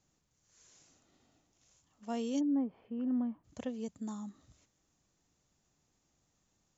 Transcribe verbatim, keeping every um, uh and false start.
военные фильмы про вьетнам